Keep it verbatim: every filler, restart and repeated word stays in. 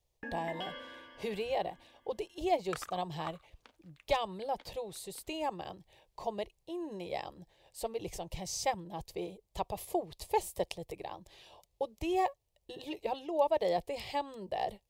eller hur är det? Och det är just när de här gamla trosystemen kommer in igen som vi liksom kan känna att vi tappar fotfästet lite grann. Och det, jag lovar dig att det händer